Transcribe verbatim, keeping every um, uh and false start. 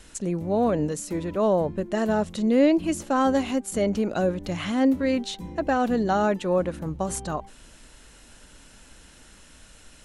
worn the suit at all, but that afternoon his father had sent him over to Hanbridge about a large order from Bostock.